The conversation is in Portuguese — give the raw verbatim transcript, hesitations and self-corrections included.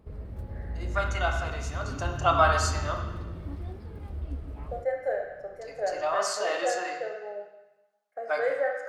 E vai tirar férias de onde? Tanto trabalho assim, não? Tô tentando, tô tentando. Tem que tirar umas férias aí. Faz dois anos